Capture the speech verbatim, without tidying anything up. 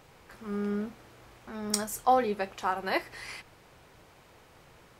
z oliwek czarnych.